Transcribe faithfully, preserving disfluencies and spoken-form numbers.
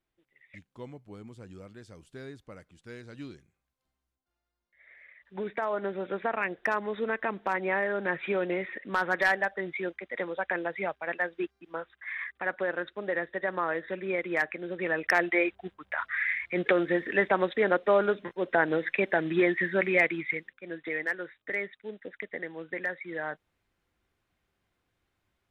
¿Y cómo podemos ayudarles a ustedes para que ustedes ayuden? Gustavo, nosotros arrancamos una campaña de donaciones, más allá de la atención que tenemos acá en la ciudad para las víctimas, para poder responder a este llamado de solidaridad que nos hacía el alcalde de Cúcuta. Entonces, le estamos pidiendo a todos los bogotanos que también se solidaricen, que nos lleven a los tres puntos que tenemos de la ciudad